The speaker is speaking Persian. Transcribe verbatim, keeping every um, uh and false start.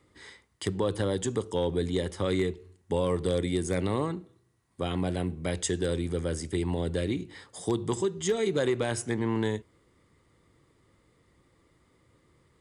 که با توجه به قابلیت‌های بارداری زنان و عملاً بچه داری و وظیفه مادری خود به خود جایی برای بحث نمیمونه.